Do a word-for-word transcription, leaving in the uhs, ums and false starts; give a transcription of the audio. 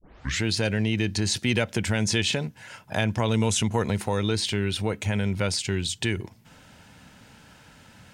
measures that are needed to speed up the transition? And probably most importantly for our listeners, what can investors do?